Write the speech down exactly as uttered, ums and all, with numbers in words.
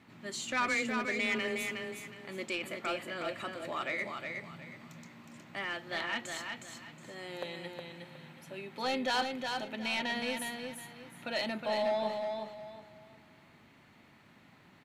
The strawberries, the strawberries and the bananas, bananas, and the dates. And I probably put another cup of water. water. Add that. that. Then, so you blend up, blend up the bananas, bananas, put it in a bowl.